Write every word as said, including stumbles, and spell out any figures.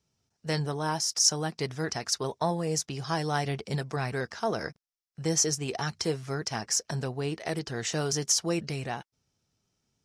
Then the last selected vertex will always be highlighted in a brighter color. This is the active vertex and the weight editor shows its weight data.